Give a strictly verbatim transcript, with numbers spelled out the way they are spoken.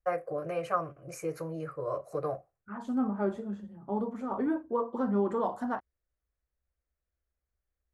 在国内上一些综艺和活动。啊，真的吗？还有这个事情，哦，我都不知道，因为我我感觉我就老看到